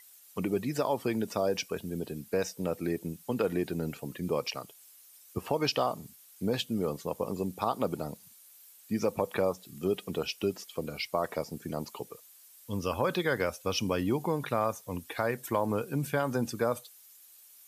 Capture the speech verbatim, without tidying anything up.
Und über diese aufregende Zeit sprechen wir mit den besten Athleten und Athletinnen vom Team Deutschland. Bevor wir starten, möchten wir uns noch bei unserem Partner bedanken. Dieser Podcast wird unterstützt von der Sparkassen-Finanzgruppe. Unser heutiger Gast war schon bei Joko und Klaas und Kai Pflaume im Fernsehen zu Gast.